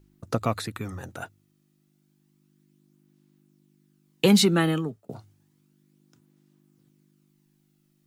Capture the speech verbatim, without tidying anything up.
kaksikymmentä. Ensimmäinen luku.